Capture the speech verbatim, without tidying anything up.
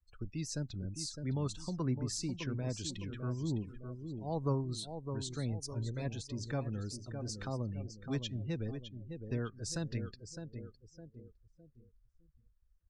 With these sentiments, we most humbly beseech your Majesty to remove all those restraints on your Majesty's governors of this colony which inhibit their assenting.